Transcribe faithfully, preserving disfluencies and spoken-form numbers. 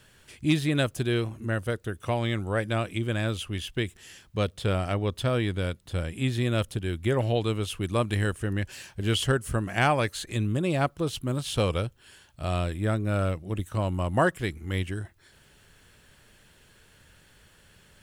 Easy enough to do. Matter of fact, they're calling in right now, even as we speak. But uh, I will tell you that uh, easy enough to do. Get a hold of us. We'd love to hear from you. I just heard from Alex in Minneapolis, Minnesota, uh, young, uh, what do you call him, uh, marketing major.